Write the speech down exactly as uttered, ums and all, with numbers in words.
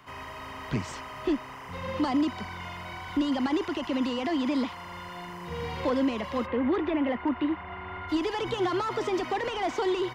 Please. மன்னிப்பு? நீங்க மன்னிப்பு கேட்க வேண்டிய இடம் இது இல்ல. பொது மேடை போட்டு ஊர் ஜனங்களை கூட்டி இதுவரைக்கும் எங்க அம்மாவுக்கு செஞ்ச கொடுமைகளை சொல்லி